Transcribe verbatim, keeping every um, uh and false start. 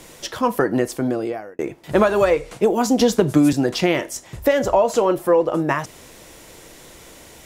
comfort in its familiarity. And by the way, it wasn't just the boos and the chants. Fans also unfurled a massive